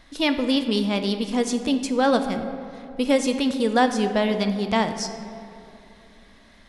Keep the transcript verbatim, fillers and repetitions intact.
You can't believe me, Hetty, because you think too well of him. Because you think he loves you better than he does.